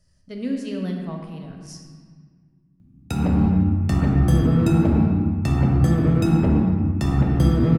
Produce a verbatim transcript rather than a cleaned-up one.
The New Zealand volcanoes.